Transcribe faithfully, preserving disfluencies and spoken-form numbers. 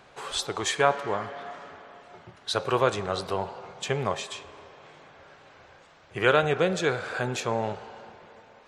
z tego światła zaprowadzi nas do ciemności. I wiara nie będzie chęcią